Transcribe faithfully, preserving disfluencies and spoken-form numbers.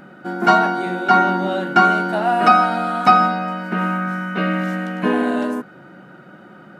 thought you would be